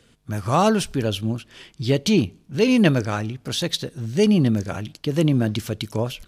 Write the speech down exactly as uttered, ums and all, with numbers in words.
μεγάλους πειρασμούς, γιατί δεν είναι μεγάλη, προσέξτε, δεν είναι μεγάλη και δεν είμαι αντιφατικός,